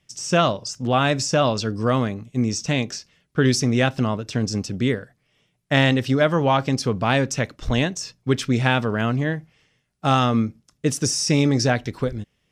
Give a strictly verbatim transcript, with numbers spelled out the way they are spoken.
cells, live cells are growing in these tanks, producing the ethanol that turns into beer. And if you ever walk into a biotech plant, which we have around here, um, it's the same exact equipment.